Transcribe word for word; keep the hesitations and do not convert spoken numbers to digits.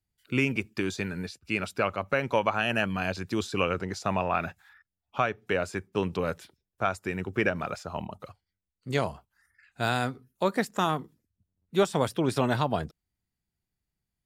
linkittyy sinne, niin sitten kiinnosti alkaa penkoa vähän enemmän ja sitten Jussilla oli jotenkin samanlainen haippi ja sitten tuntui, että päästiin niin kuin pidemmälle se hommankaan. Joo. Äh, oikeastaan jossain vaiheessa tuli sellainen havainto,